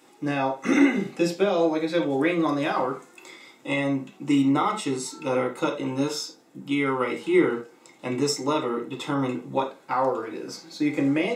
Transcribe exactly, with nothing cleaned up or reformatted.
Now, this bell, like I said, will ring on the hour, and the notches that are cut in this gear right here and this lever determine what hour it is. So you can manually